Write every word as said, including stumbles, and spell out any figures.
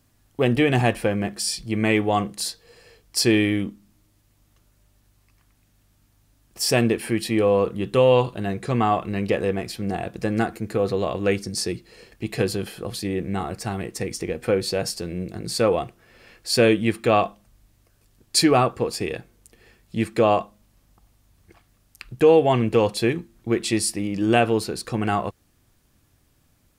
when doing a headphone mix, you may want to send it through to your, your D A W and then come out and then get the mix from there. But then that can cause a lot of latency because of obviously the amount of time it takes to get processed and, and so on. So you've got two outputs here. You've got D A W one and D A W two, which is the levels that's coming out of